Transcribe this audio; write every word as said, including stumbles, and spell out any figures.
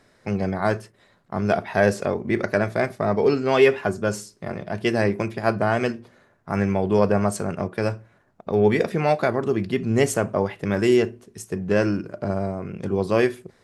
جامعات عاملة أبحاث أو بيبقى كلام فاهم، فبقول إن هو يبحث بس، يعني أكيد هيكون في حد عامل عن الموضوع ده مثلا أو كده. وبيبقى في مواقع برضو بتجيب نسب أو احتمالية استبدال آم، الوظائف